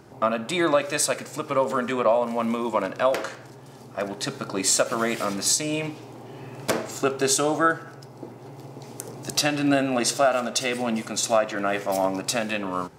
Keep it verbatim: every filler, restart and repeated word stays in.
On a deer like this, I could flip it over and do it all in one move. On an elk, I will typically separate on the seam, flip this over. The tendon then lays flat on the table and you can slide your knife along the tendon or